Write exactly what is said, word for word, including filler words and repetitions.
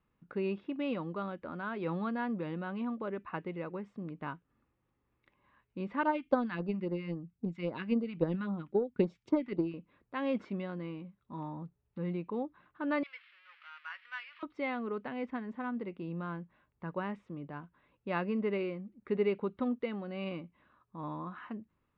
그의 힘의 영광을 떠나 영원한 멸망의 형벌을 받으리라고 했습니다. 이 살아있던 악인들은 이제 악인들이 멸망하고 그 시체들이 땅의 지면에 어, 널리고 하나님의 진노가 마지막 일곱 재앙으로 땅에 사는 사람들에게 임한다고 하였습니다. 이 악인들의 그들의 고통 때문에 어, 한